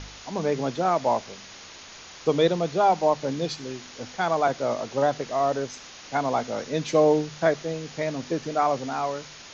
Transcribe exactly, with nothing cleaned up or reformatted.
I'm gonna make him a job offer. So made him a job offer initially. It's kind of like a, a graphic artist, kind of like an intro type thing, paying him fifteen dollars an hour.